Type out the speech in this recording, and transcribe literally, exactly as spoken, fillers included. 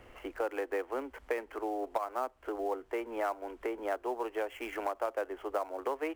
Țicările de vânt pentru Banat, Oltenia, Muntenia, Dobrogea și jumătatea de sud a Moldovei